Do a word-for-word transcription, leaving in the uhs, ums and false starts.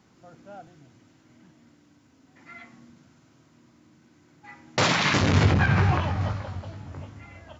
Marcelo, hein?